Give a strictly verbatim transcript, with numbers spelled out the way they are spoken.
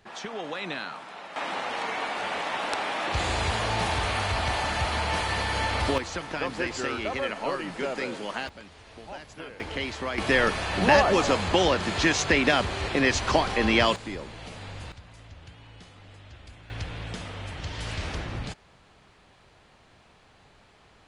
Two away now. Boy, sometimes they say you hit it hard and good things will happen. Well, that's not the case right there. That was a bullet that just stayed up and is caught in the outfield.